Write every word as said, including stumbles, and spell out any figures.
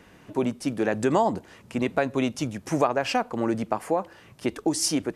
Une politique de la demande, qui n'est pas une politique du pouvoir d'achat, comme on le dit parfois, qui est aussi peut-être